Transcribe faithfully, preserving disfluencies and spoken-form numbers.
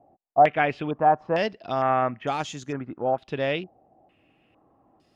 All right, guys. So with that said, um, Josh is going to be off today.